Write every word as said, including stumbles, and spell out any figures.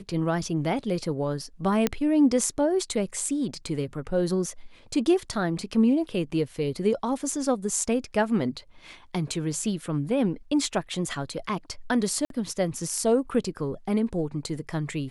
in writing that letter was by appearing disposed to accede to their proposals, to give time to communicate the affair to the officers of the state government, and to receive from them instructions how to act under circumstances so critical and important to the country.